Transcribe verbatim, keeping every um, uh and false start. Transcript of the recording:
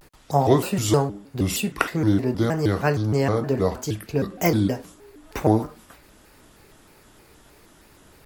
en refusant de supprimer le dernier alinéa de l'article L.